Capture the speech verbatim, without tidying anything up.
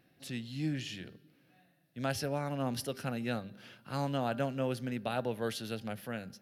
to use you. You might say, well, I don't know, I'm still kind of young. I don't know, I don't know as many Bible verses as my friends.